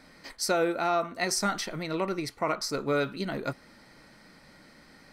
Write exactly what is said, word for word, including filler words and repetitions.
So um, as such, I mean, a lot of these products that were, you know,